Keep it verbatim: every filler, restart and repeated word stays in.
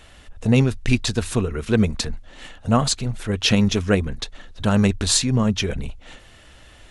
the name of Peter the Fuller of Lymington, and ask him for a change of raiment, that I may pursue my journey.